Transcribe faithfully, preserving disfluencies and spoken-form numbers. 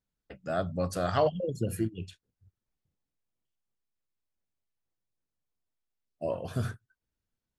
like that. But uh, how, how was your feeling? Oh,